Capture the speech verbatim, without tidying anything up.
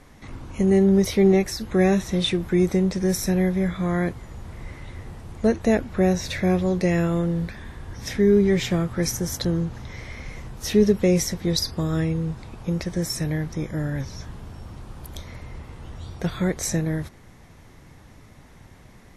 And then with your next breath, as you breathe into the center of your heart, let that breath travel down through your chakra system, through the base of your spine, into the center of the earth, the heart center.